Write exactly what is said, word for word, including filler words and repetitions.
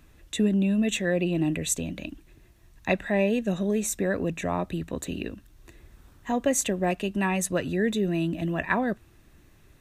to a new maturity and understanding. I pray the Holy Spirit would draw people to you. Help us to recognize what you're doing and what our